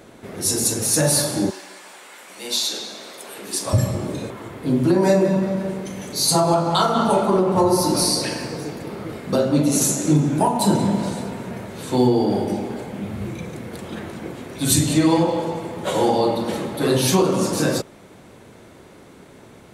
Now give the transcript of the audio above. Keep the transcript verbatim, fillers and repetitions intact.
It's a successful mission in this country. Implement somewhat unpopular policies, but which is important for to secure or to, to ensure the success.